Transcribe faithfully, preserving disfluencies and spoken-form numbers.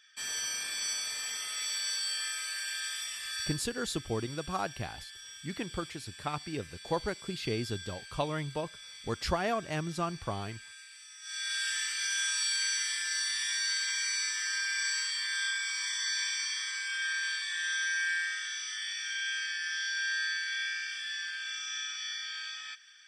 Consider supporting the podcast. You can purchase a copy of the Corporate Clichés Adult Coloring Book or try out Amazon Prime.